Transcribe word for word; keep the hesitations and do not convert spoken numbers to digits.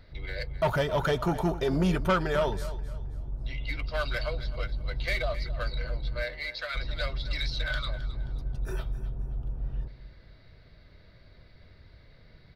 Do that. Okay, okay, cool, cool. And me, the permanent host. You, you the permanent host, but but K-Dog's the permanent host, man. He ain't trying to, you know, just get his shine off.